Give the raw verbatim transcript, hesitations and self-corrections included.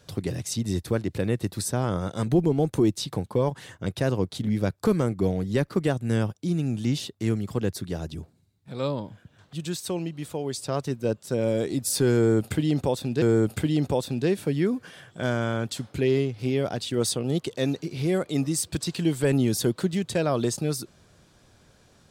Entre galaxies, des étoiles, des planètes et tout ça, un, un beau moment poétique encore, un cadre qui lui va comme un gant. Jaco Gardner in English et au micro de la Tsugi Radio. Hello. You just told me before we started that uh, it's a pretty important day, a pretty important day for you uh, to play here at Eurosonic and here in this particular venue. So could you tell our listeners